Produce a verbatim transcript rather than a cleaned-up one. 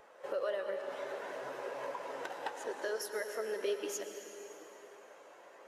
But whatever. So those were from the babysitter.